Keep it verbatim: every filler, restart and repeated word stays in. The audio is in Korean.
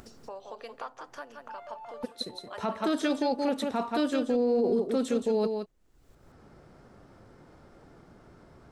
어, 거긴 따뜻하니까 밥도 주고. 아니, 밥도 주고, 그렇지. 밥도 주고, 옷도 주고.